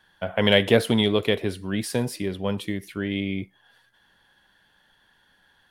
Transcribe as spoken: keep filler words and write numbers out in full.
I mean, I guess when you look at his recents, he has one, two, three,